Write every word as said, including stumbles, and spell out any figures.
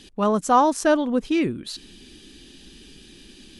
Well, it's all settled with Hughes.